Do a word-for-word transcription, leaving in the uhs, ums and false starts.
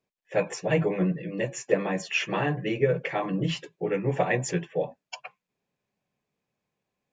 Verzweigungen im Netz der meist schmalen Wege kamen nicht oder nur vereinzelt vor.